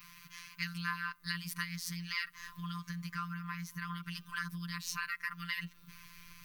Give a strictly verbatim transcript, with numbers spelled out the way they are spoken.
La, la lista de Schindler, una auténtica obra maestra, una película dura, Sarah Carbonell.